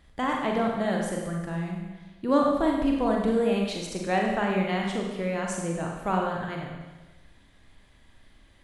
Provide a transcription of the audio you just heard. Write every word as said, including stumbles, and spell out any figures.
That I don't know, said Blenkiron. You won't find people unduly anxious to gratify your natural curiosity about Frau von Einem.